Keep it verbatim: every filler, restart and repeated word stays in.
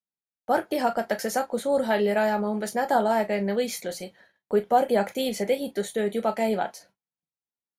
Parki hakatakse Saku Suurhalli rajama umbes nädal aega enne võistlusi, kuid pargi aktiivsed ehitustööd juba käivad.